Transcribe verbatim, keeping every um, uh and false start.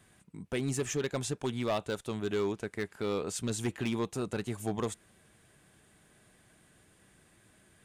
peníze všude, kam se podíváte v tom videu, tak jak jsme zvyklí od tady těch obrov